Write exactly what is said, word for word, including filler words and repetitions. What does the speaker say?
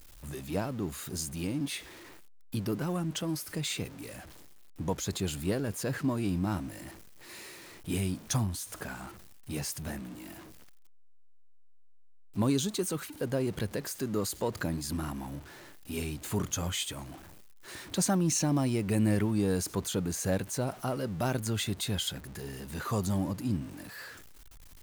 wywiadów, zdjęć i dodałam cząstkę siebie, bo przecież wiele cech mojej mamy, jej cząstka jest we mnie. Moje życie co chwilę daje preteksty do spotkań z mamą, jej twórczością. Czasami sama je generuję z potrzeby serca, ale bardzo się cieszę, gdy wychodzą od innych.